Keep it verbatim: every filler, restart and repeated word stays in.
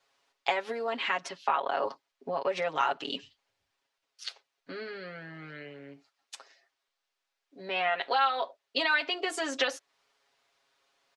everyone had to follow, what would your law be? Mm. Man, well, you know, I think this is just